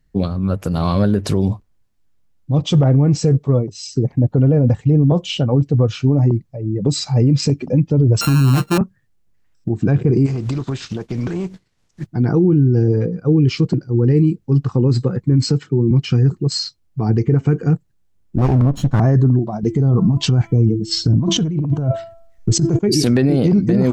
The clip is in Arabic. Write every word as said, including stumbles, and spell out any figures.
عامة أو عمل لي تروما. ماتش بعنوان سيربرايز، احنا كنا لنا داخلين الماتش، انا قلت برشلونه هي هيبص هيمسك الانتر غسيل ومكوى، وفي الاخر ايه هيديله في وشه. لكن ايه، انا اول اول الشوط الاولاني قلت خلاص بقى اتنين صفر والماتش هيخلص. بعد كده فجاه لقوا الماتش تعادل، وبعد كده الماتش رايح جاي. بس ماتش غريب. انت بس انت فاكر بس ايه، إيه بيني اللي بيني